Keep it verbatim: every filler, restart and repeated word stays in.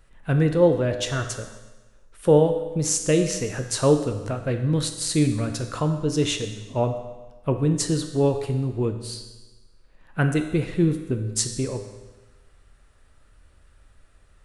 amid all their chatter, for Miss Stacy had told them that they must soon write a composition on A Winter's Walk in the Woods, and it behooved them to be up